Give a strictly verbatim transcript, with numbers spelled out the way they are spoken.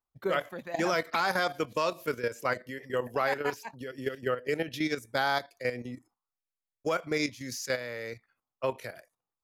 good right. for them. You're like, I have the bug for this. Like your, your writers, your, your your energy is back. And you, what made you say, okay,